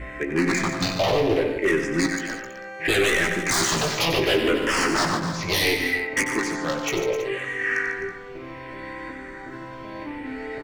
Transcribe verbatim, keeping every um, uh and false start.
Parliament is leadership. And the application of Parliament is a